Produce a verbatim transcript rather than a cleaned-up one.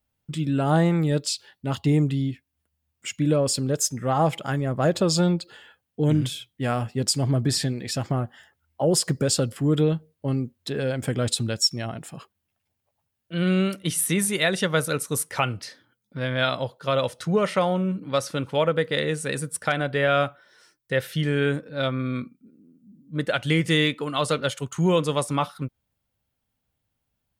die Line jetzt, nachdem die Spieler aus dem letzten Draft ein Jahr weiter sind und mhm. ja, jetzt noch mal ein bisschen, ich sag mal, ausgebessert wurde und äh, im Vergleich zum letzten Jahr einfach? Ich sehe sie ehrlicherweise als riskant. Wenn wir auch gerade auf Tua schauen, was für ein Quarterback er ist, er ist jetzt keiner, der, der viel ähm, mit Athletik und außerhalb der Struktur und sowas macht.